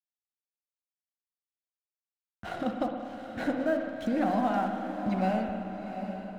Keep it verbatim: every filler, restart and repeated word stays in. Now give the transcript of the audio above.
那平常的话，你们